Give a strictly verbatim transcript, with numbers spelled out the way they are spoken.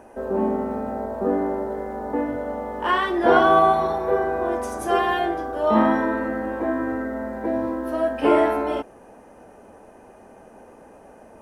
I know it's time to go. Forgive me.